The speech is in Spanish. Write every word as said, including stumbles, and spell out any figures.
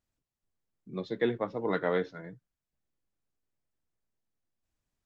No sé qué les pasa por la cabeza, ¿eh?